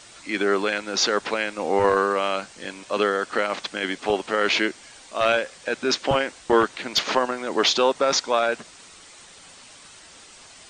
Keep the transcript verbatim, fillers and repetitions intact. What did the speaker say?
either land this airplane or uh, in other aircraft, maybe pull the parachute. Uh, at this point, we're confirming that we're still at best glide.